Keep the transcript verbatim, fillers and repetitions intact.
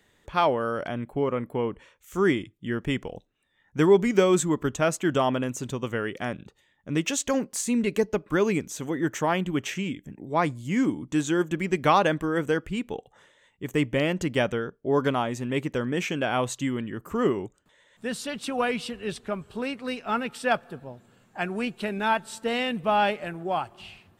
power and quote-unquote free your people. There will be those who will protest your dominance until the very end, and they just don't seem to get the brilliance of what you're trying to achieve and why you deserve to be the God Emperor of their people. If they band together, organize, and make it their mission to oust you and your crew, this situation is completely unacceptable, and we cannot stand by and watch.